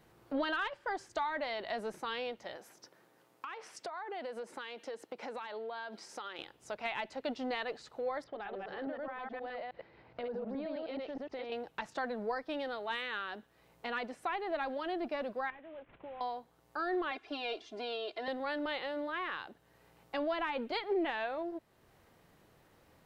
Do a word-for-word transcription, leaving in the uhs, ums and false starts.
When I first started as a scientist, I started as a scientist because I loved science, okay? I took a genetics course when I was an undergraduate. It was really interesting. I started working in a lab, and I decided that I wanted to go to graduate school, earn my P H D, and then run my own lab. And what I didn't know